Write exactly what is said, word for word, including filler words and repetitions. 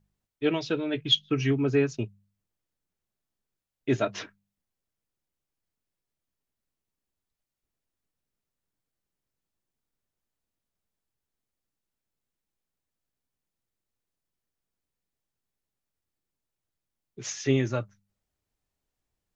Eu não sei de onde é que isto surgiu, mas é assim. Exato. Sim, exato.